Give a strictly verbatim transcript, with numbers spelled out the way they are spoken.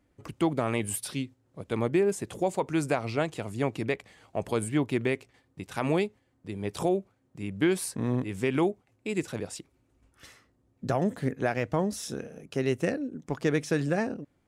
plutôt que dans l'industrie automobile. C'est trois fois plus d'argent qui revient au Québec. On produit au Québec des tramways, des métros, des bus, mmh. des vélos et des traversiers. Donc, la réponse, quelle est-elle pour Québec solidaire?